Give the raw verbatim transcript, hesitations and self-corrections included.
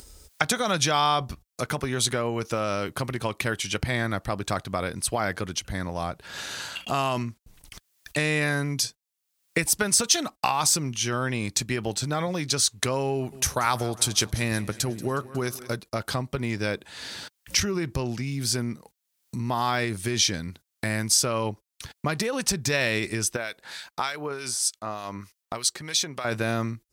I took on a job a couple years ago with a company called Character Japan. I probably talked about it. And it's why I go to Japan a lot. Um, and it's been such an awesome journey to be able to not only just go travel to Japan, but to work with a, a company that truly believes in my vision. And so my daily today is that I was, um, I was commissioned by them